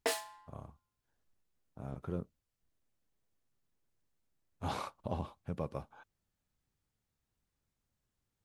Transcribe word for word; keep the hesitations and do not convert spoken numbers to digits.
어, 아, 그런, 어, 해봐봐.